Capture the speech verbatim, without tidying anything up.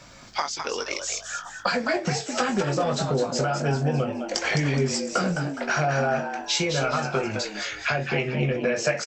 possibilities. I read this fabulous article once about this woman who is, uh, her, she and her husband had been, you know, their sex